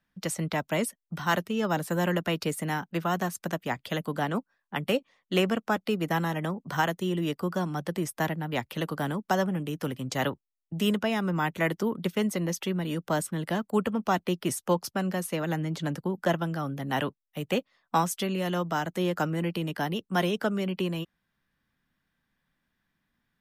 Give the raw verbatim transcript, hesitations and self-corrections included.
Just enterprise భారతీయ వలసదారులపై చేసిన వివాదాస్పద వ్యాఖ్యలకు గాను, అంటే లేబర్ పార్టీ విధానాలను భారతీయులు ఎక్కువగా మద్దతు ఇస్తారన్న వ్యాఖ్యలకు గాను పదవి నుండి తొలగించారు. దీనిపై ఆమె మాట్లాడుతూ డిఫెన్స్ ఇండస్ట్రీ మరియు పర్సనల్గా కూటమి పార్టీకి స్పోక్స్మన్గా సేవలందించినందుకు గర్వంగా ఉందన్నారు. అయితే ఆస్ట్రేలియాలో భారతీయ కమ్యూనిటీని కానీ మరే కమ్యూనిటీని